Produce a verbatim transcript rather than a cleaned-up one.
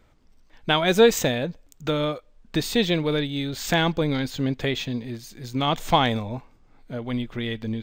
Now, as I said, the decision whether to use sampling or instrumentation is, is not final uh, when you create the new